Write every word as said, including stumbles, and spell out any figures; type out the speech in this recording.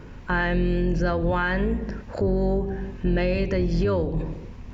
I'm the one who made you.